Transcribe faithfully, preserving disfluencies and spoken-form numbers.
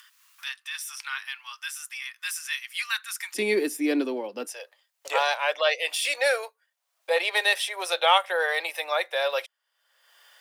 that this does not end well. This is the this is it. If you let this continue, it's the end of the world. That's it. Yeah. I, I'd like, and she knew that even if she was a doctor or anything like that, like,